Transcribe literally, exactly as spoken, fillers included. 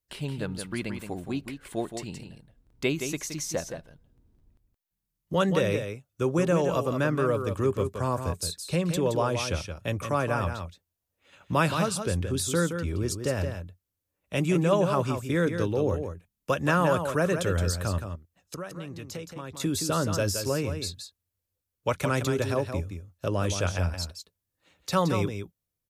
Kingdoms reading for week fourteen, day sixty-seven. One day, the widow of a member of the group of prophets came to Elisha and cried out, "My husband who served you is dead, and you know how he feared the Lord, but now a creditor has come, threatening to take my two sons as slaves. What can I do to help you?" Elisha asked. "Tell me,